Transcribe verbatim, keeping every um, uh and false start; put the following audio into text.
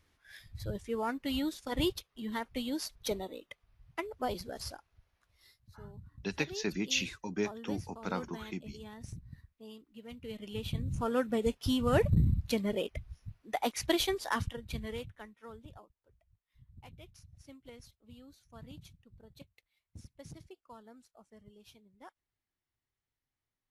So if you want to use for each, you have to use generate and vice versa. So detekce větších objektů opravdu chybí. Name given to a relation followed by the keyword generate. The expressions after generate control the output. At its simplest, we use for each to project specific columns of a relation in the